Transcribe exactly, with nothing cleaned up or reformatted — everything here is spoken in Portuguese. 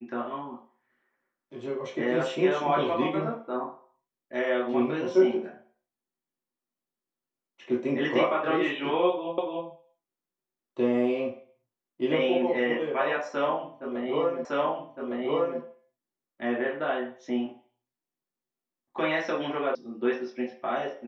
Então, Eu já- acho que é é, eu acho que é trezentos uma ótima Champions League, né? contratação. É, alguma Sim, coisa com assim, certeza. cara. Acho que ele tem Ele tem quatro, padrão de três, jogo, tem. Ele é um pouco tem é, goleador, variação também, goleador, né? Jogador, né? também. É verdade, sim. Conhece algum jogador, dois dos principais?